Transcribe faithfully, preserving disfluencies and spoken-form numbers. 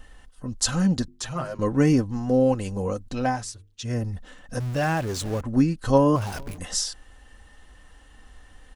From time to time, a ray of morning or a glass of gin, and that is what we call happiness.